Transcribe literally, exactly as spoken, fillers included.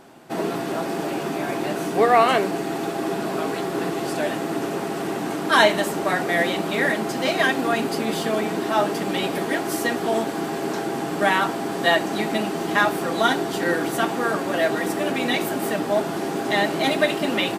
We're on. Hi, this is Barb Marion here, and today I'm going to show you how to make a real simple wrap that you can have for lunch or supper or whatever. It's going to be nice and simple, and anybody can make it.